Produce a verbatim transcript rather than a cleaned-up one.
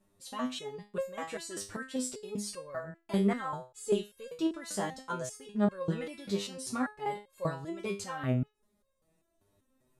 satisfaction with mattresses purchased in-store. And now, save fifty percent on the Sleep Number limited edition smart bed for a limited time.